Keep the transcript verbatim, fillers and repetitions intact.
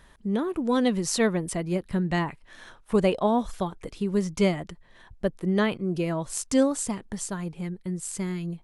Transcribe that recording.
Not one of his servants had yet come back, for they all thought that he was dead, but the nightingale still sat beside him and sang.